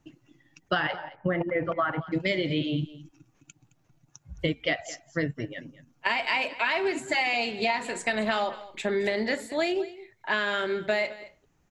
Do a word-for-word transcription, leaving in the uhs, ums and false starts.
But when there's a lot of humidity, it gets frizzy. I, I, I would say, yes, it's going to help tremendously. Um, but